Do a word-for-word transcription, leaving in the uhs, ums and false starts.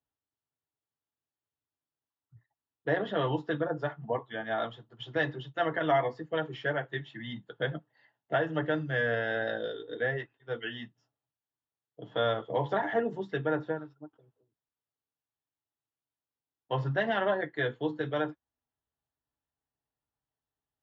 لا يا باشا، وسط البلد زحمه برضه يعني، مش هت- مش هتلاقي انت مش هتلاقي مكان لا على الرصيف ولا في الشارع تمشي بيه، انت فاهم؟ انت عايز مكان آه، رايق كده بعيد. ف- فهو بصراحه حلو في وسط البلد فعلا زي ما انت بتقول. هو صدقني على رايك في وسط البلد.